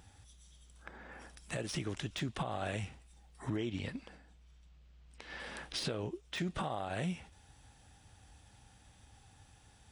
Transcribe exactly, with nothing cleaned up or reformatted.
That is equal to two pi radian. So two pi